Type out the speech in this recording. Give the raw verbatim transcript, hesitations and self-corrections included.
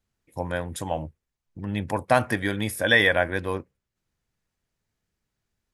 come insomma un, un importante violinista. Lei era, credo,